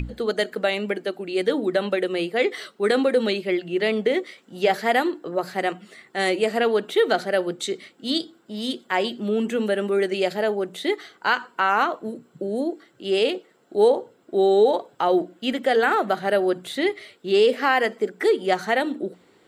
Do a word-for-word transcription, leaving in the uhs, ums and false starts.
பயன்படுத்துவதற்கு பயன்படுத்தக்கூடியது உடம்படுமைகள். உடம்படுமைகள் இரண்டு, யகரம் வகரம். யகர ஒற்று வகர ஒற்று. இ இ ஐ மூன்றும் வரும்பொழுது யகர ஒற்று. அ ஆ உ உ ஏ ஓ ஓ ஔ இதுக்கெல்லாம் வகர ஒற்று. ஏகாரத்திற்கு யகரம் உ